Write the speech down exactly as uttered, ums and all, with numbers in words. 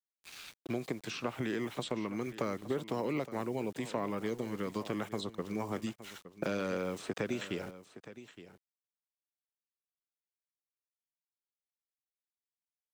ممكن تشرح لي ايه اللي حصل لما انت كبرت؟ وهقول لك معلومة لطيفة على رياضة من الرياضات اللي احنا ذكرناها دي آه في تاريخي يعني.